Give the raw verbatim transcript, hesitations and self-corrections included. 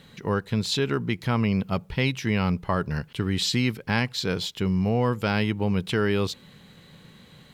or consider becoming a Patreon partner to receive access to more valuable materials.